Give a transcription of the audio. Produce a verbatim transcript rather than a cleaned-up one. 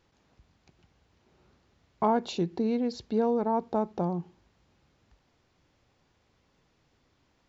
а четыре спел ратата